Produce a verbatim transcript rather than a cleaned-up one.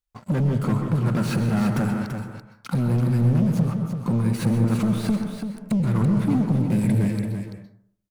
L'amico della passeggiata, all'era in mezzo, come se nulla fosse, una ronna con perle.